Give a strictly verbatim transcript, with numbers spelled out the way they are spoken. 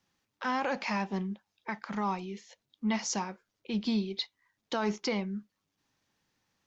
Ar y cefn, ac roedd, nesaf, i gyd, doedd dim.